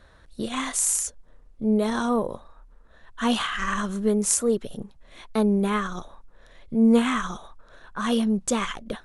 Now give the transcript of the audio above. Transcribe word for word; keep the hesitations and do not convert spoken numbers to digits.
Yes. No. I have been sleeping, and now, now, I am dead.